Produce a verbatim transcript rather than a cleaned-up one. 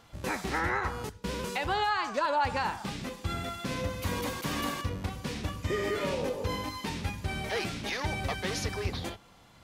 Em ơn anh. Rồi rồi kìa. Hey, you are basically